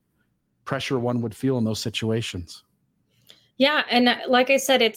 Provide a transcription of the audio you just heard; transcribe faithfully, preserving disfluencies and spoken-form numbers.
pressure one would feel in those situations. Yeah. And like I said, it's